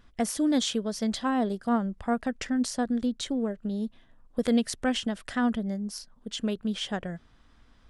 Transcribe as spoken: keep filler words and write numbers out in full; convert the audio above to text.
As soon as she was entirely gone, Parker turned suddenly toward me with an expression of countenance which made me shudder.